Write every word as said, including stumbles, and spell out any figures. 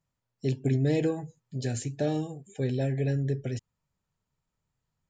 El primero, ya citado, fue la Gran Depresión.